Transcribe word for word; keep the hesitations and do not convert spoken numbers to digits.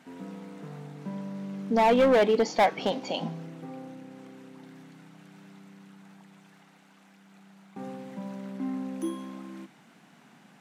Now you're ready to start painting.